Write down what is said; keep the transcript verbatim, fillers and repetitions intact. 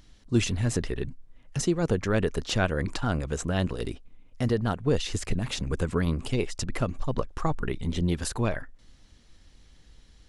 Lucian hesitated, as he rather dreaded the chattering tongue of his landlady, and did not wish his connection with the Vrain case to become public property in Geneva Square.